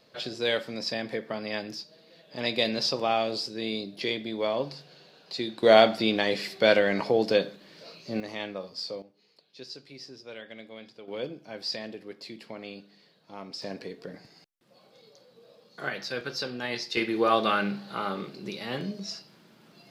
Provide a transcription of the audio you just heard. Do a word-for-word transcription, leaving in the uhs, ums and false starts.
is there from the sandpaper on the ends. And again, this allows the J B Weld to grab the knife better and hold it in the handle. So just the pieces that are going to go into the wood, I've sanded with two twenty um, sandpaper. Alright, so I put some nice J B Weld on um, the ends.